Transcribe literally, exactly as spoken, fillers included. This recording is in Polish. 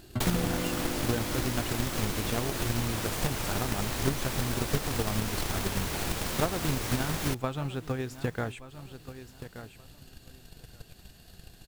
Byłem wtedy naczelnikiem wydziału, a mój zastępca Roman był szefem grupy powołanej do sprawy dnia. Sprawa więc dnia i uważam, że to jest jakaś...